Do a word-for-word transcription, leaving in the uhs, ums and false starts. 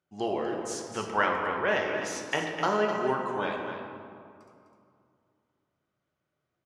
Lords, the Brown Berets, and I, War Gwen.